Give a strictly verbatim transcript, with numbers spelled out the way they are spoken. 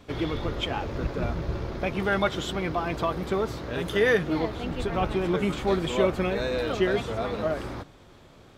Give a quick chat, but uh, thank you very much for swinging by and talking to us. Thank you. We will yeah, thank you talk to you. Looking forward to the show tonight. Yeah, yeah, yeah. Cheers. All right.